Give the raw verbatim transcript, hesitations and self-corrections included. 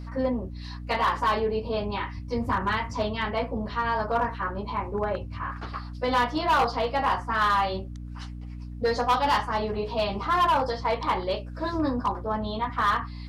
ขึ้นกระดาษทรายยูรีเทนเนี่ยจึงสามารถใช้งานได้คุ้มค่าแล้วก็ราคาไม่แพงด้วยค่ะเวลาที่เราใช้กระดาษทรายโดยเฉพาะกระดาษทรายยูรีเทนถ้าเราจะใช้แผ่นเล็กครึ่งหนึ่งของตัวนี้นะคะ